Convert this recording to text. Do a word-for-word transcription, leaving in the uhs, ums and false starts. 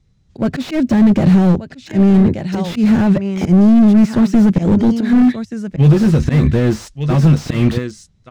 What could she have done to get help? What could she I mean, get help? Did she have I mean, any resources available to her? Well, this is the thing. There's thousands of names.